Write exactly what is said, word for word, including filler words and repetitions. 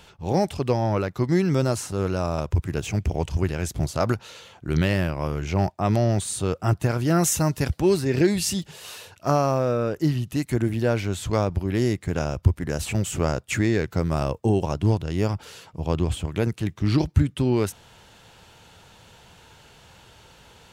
rentre dans la commune, menace la population pour retrouver les responsables. Le maire Jean Amance intervient, s'interpose et réussit à éviter que le village soit brûlé et que la population soit tuée, comme à Oradour d'ailleurs, Oradour-sur-Glane, quelques jours plus tôt.